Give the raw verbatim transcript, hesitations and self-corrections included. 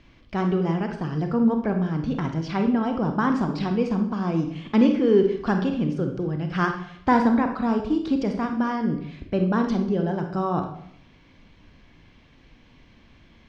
การดูแลรักษาแล้วก็งบประมาณที่อาจจะใช้น้อยกว่าบ้านสองชั้นด้วยซ้ำไปอันนี้คือความคิดเห็นส่วนตัวนะคะแต่สำหรับใครที่คิดจะสร้างบ้านเป็นบ้านชั้นเดียวแล้วล่ะก็